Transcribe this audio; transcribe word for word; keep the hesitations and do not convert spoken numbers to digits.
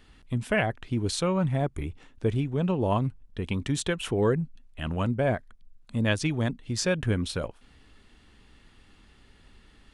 In fact, he was so unhappy that he went along, taking two steps forward and one back. And as he went, he said to himself,